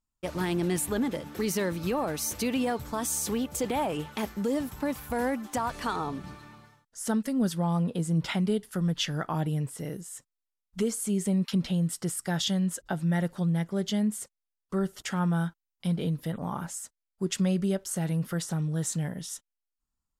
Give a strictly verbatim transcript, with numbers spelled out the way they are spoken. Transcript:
at Langham is limited. Reserve your Studio Plus suite today at live preferred dot com. Something Was Wrong is intended for mature audiences. This season contains discussions of medical negligence, birth trauma, and infant loss, which may be upsetting for some listeners.